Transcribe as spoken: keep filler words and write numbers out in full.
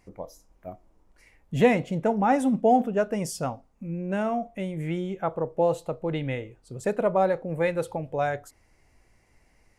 proposta, tá? Gente, então mais um ponto de atenção. Não envie a proposta por e-mail. Se você trabalha com vendas complexas,